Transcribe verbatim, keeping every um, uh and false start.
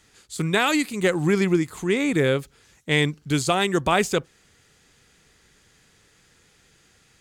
So now you can get really, really creative and design your bicep